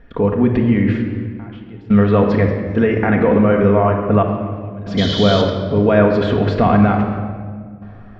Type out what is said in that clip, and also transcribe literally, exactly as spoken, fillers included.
scored with the youth. Actually gives them the results against Italy, and it got them over the line the last minutes against Wales. But Wales are sort of starting that